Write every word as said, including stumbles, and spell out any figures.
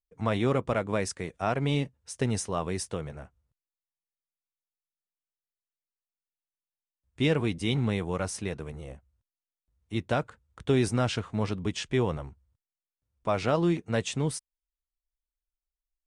майора парагвайской армии Станислава Истомина. Первый день моего расследования. Итак, кто из наших может быть шпионом? Пожалуй, начну с